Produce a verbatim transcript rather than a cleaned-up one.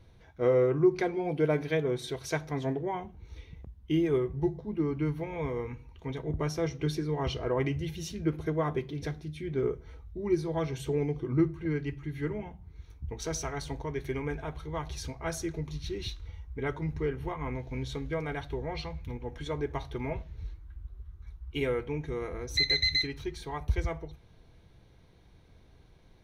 Euh, localement, de la grêle sur certains endroits, hein, et euh, beaucoup de, de vent euh, comment dire, au passage de ces orages. Alors, il est difficile de prévoir avec exactitude euh, où les orages seront donc le plus, les plus violents. Hein. Donc ça, ça reste encore des phénomènes à prévoir qui sont assez compliqués. Mais là, comme vous pouvez le voir, hein, donc nous sommes bien en alerte orange, hein, donc dans plusieurs départements. Et euh, donc, euh, cette activité électrique sera très importante.